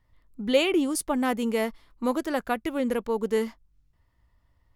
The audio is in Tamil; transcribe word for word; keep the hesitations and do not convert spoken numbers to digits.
பிளேடு யூஸ் பண்ணாதீங்க, முகத்துல கட்டு விழுந்துற போகுது.